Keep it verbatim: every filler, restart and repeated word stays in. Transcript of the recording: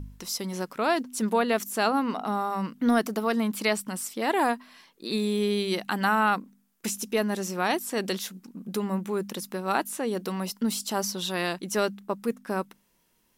это все не закроет. Тем более в целом, э, ну, это довольно интересная сфера, и она постепенно развивается, и дальше, думаю, будет развиваться. Я думаю, ну, сейчас уже идет попытка